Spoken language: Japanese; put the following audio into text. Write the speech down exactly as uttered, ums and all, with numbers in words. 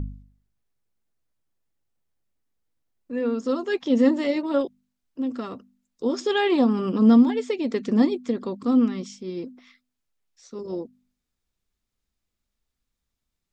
でもその時全然英語、なんか、オーストラリアも訛りすぎてて何言ってるかわかんないし、そう。